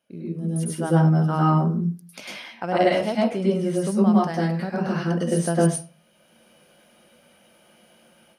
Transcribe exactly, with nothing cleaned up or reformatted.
üben zusammen im Raum. Aber der Effekt, den dieses Summen auf deinen Körper hat, ist, dass